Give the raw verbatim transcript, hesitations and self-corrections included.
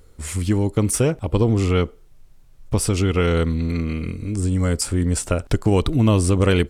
в его конце, а потом уже пассажиры занимают свои места. Так вот, у нас забрали